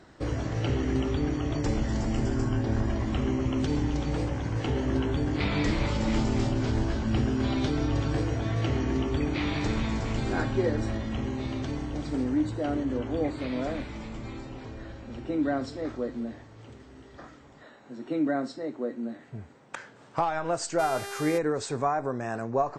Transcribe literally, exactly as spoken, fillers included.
Is that's when you reach down into a hole somewhere. There's a king brown snake waiting there. There's a king brown snake waiting there. Hi, I'm Les Stroud, creator of Survivor Man, and welcome.